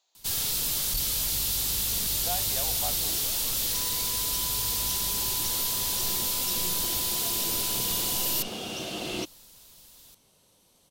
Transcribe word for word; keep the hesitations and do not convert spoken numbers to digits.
Да, я ухожу.